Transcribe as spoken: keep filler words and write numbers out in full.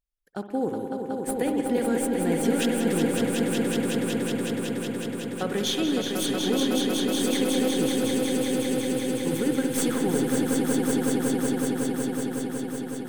Опору станет для вас надежным другом. Обращение к психологу, психотерапевту. Выбор психолога.